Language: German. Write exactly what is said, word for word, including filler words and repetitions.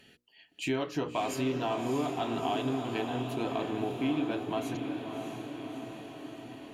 Giorgio Bassi nahm nur an einem Rennen zur Automobil-Weltmeisterschaft teil.